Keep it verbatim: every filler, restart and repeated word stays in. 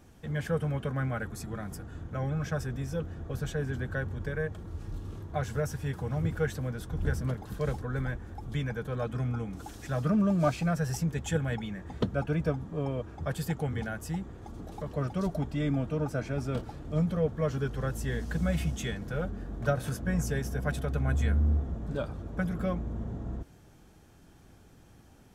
Mi-aș fi luat un motor mai mare, cu siguranță. La un unu virgulă șase diesel, o sută șaizeci de cai putere, aș vrea să fie economică și să mă descurc cu ea, să merg fără probleme bine de tot la drum lung. Și la drum lung mașina asta se simte cel mai bine, datorită uh, acestei combinații. Cu ajutorul cutiei, motorul se așează într-o plajă de turație cât mai eficientă, dar suspensia este, face toată magia. Da. Pentru că